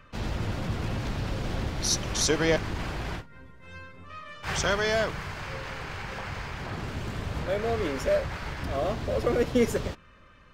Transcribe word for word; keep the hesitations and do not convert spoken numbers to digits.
Sergio. Sergio. No more music. Oh, what's wrong with the music?